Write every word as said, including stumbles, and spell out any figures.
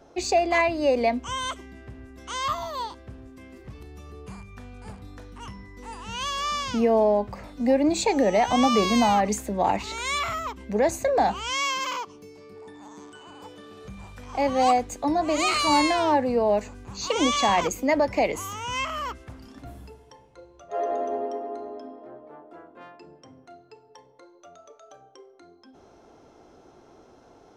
Bir şeyler yiyelim. Yok, görünüşe göre Annabelle'in ağrısı var. Burası mı? Evet, Annabelle'in karnı ağrıyor. Şimdi çaresine bakarız.